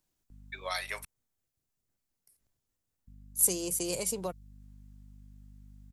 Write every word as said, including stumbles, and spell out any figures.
Igual, yo Sí, sí, es importante.